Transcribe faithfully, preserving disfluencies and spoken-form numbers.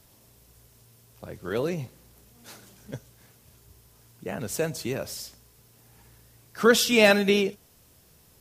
Like, really? Yeah, in a sense, yes. Christianity